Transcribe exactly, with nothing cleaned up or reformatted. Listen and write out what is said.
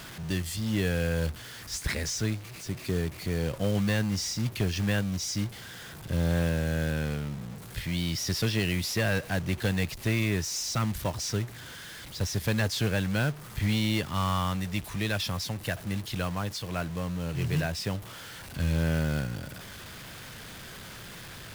de vie euh, stressée que, que on mène ici, que je mène ici. Euh, puis c'est ça, j'ai réussi à, à déconnecter sans me forcer. Ça s'est fait naturellement. Puis en est découlé la chanson quatre mille kilomètres sur l'album euh, Révélation. Euh,